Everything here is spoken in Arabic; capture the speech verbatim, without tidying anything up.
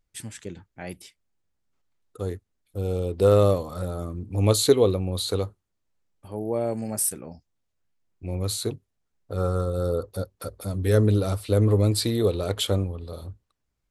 مش مشكلة عادي. طيب. آه ده آه ممثل ولا ممثلة؟ هو ممثل اه. ممثل. آه آه آه آه، بيعمل أفلام رومانسي ولا أكشن ولا؟